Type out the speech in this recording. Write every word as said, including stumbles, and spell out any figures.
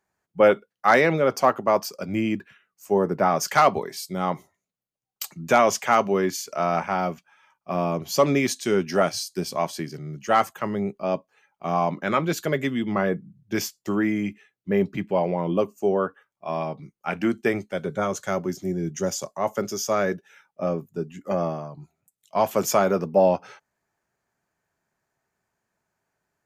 But I am going to talk about a need for the Dallas Cowboys. Now, Dallas Cowboys uh, have um, some needs to address this offseason. The draft coming up, um, and I'm just going to give you my this three main people I want to look for. Um, I do think that the Dallas Cowboys need to address the offensive side of the um, offensive side of the ball.